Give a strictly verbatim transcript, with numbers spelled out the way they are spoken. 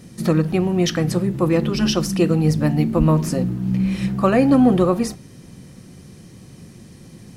dwudziestoletniemu mieszkańcowi powiatu rzeszowskiego niezbędnej pomocy. Kolejno mundurowi